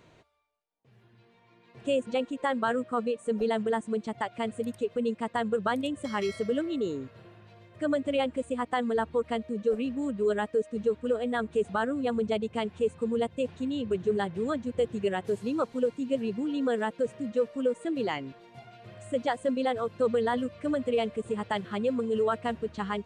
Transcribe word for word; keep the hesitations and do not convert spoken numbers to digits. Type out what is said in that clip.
Kes jangkitan baru COVID sembilan belas mencatatkan sedikit peningkatan berbanding sehari sebelum ini. Kementerian Kesihatan melaporkan tujuh ribu dua ratus tujuh puluh enam kes baru yang menjadikan kes kumulatif kini berjumlah dua juta tiga ratus lima puluh tiga ribu lima ratus tujuh puluh sembilan. Sejak sembilan Oktober lalu, Kementerian Kesihatan hanya mengeluarkan pecahan